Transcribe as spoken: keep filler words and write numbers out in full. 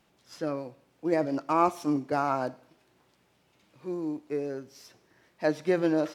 So we have an awesome God who is has given us